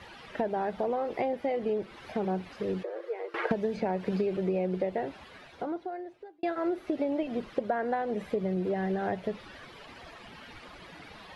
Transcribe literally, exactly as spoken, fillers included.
kadar falan en sevdiğim sanatçıydı. Yani kadın şarkıcıydı diyebilirim. Ama sonrasında bir anı silindi gitti. Benden de silindi yani artık.